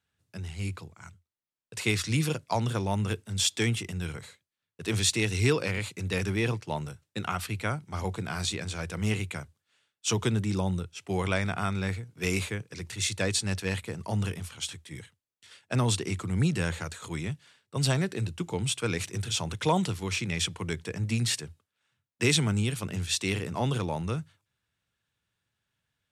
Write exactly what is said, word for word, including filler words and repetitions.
een hekel aan. Het geeft liever andere landen een steuntje in de rug. Het investeert heel erg in derde wereldlanden, in Afrika, maar ook in Azië en Zuid-Amerika. Zo kunnen die landen spoorlijnen aanleggen, wegen, elektriciteitsnetwerken en andere infrastructuur. En als de economie daar gaat groeien, dan zijn het in de toekomst wellicht interessante klanten voor Chinese producten en diensten. Deze manier van investeren in andere landen